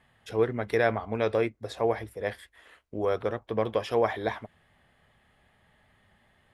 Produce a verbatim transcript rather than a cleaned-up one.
شاورما كده معمولة دايت بشوح الفراخ، وجربت برضو اشوح اللحمة.